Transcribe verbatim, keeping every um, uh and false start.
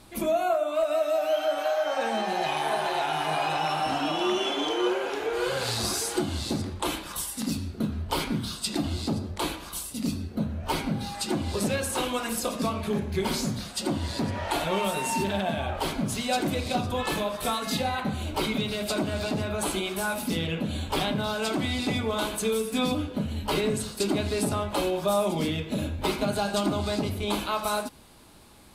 Was there someone in Top Gun called Goose? There was, yeah. See, I pick up on pop culture, even if I've never, never seen that film. And all I really want to do is to get this song over with, because I don't know anything about